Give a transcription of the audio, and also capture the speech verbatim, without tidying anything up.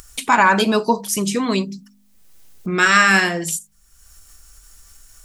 parada e meu corpo sentiu muito. Mas